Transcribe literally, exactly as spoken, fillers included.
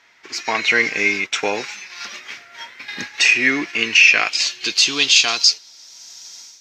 sponsoring a twelve two inch shots. The two inch shots